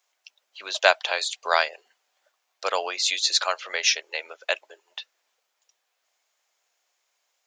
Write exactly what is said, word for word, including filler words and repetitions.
He was baptized Brian, but always used his confirmation name of Edmund.